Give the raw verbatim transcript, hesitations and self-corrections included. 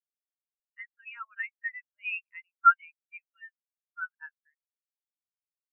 And so yeah, when I started playing Anytonic, it was love at first.